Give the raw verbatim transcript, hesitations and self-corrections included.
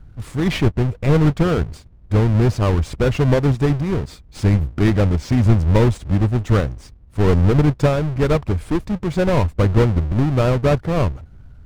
free shipping and returns. Don't miss our special Mother's Day deals. Save big on the season's most beautiful trends. For a limited time, get up to fifty percent off by going to Blue Nile dot com.